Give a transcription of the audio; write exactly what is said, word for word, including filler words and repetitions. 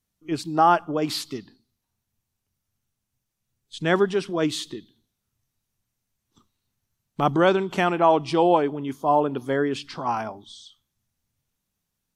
is not wasted. It's never just wasted. My brethren, count it all joy when you fall into various trials.